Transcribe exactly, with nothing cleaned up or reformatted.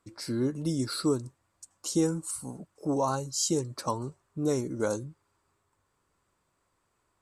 直隶顺天府固安县城内人。